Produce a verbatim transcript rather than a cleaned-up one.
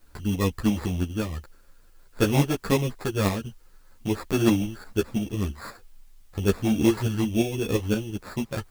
to be well-pleasing with God. For he that cometh to God must believe that he is, and that he is a rewarder of them that seek after